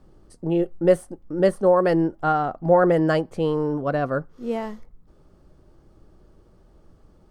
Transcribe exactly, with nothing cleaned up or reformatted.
New, Miss Miss Norman, uh, Mormon nineteen whatever. Yeah.